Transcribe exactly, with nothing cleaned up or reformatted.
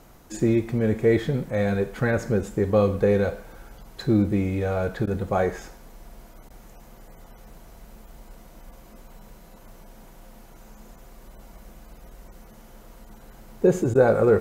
C communication, and it transmits the above data to the uh, to the device. This is that other